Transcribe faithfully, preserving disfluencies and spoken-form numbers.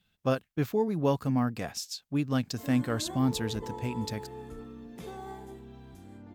But before we welcome our guests, we'd like to thank our sponsors at the Payton Tech.